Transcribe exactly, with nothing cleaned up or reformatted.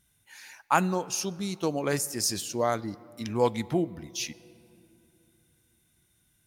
Hanno subito molestie sessuali in luoghi pubblici.